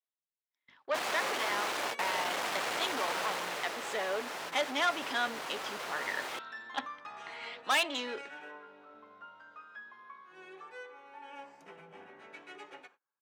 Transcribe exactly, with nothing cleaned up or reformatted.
What started out as a single Halloween episode has now become a two-parter. Mind you,